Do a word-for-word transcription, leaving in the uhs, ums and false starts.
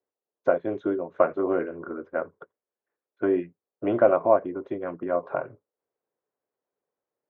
展现出一种反社会人格这样，所以敏感的话题都尽量不要谈。